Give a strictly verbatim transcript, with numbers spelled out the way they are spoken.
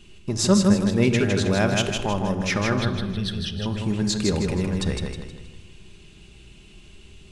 In some things, nature has lavished upon them charms and beauties which no human skill can imitate.